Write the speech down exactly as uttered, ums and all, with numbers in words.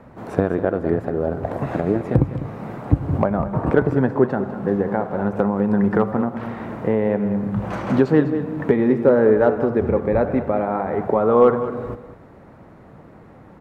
Soy Ricardo, te quiero saludar a nuestra audiencia. Bueno, creo que sí me escuchan desde acá para no estar moviendo el micrófono. Eh, yo soy el periodista de datos de Properati para Ecuador,